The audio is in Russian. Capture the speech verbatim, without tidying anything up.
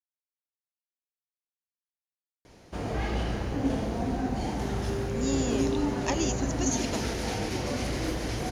Не, Алиса, спасибо.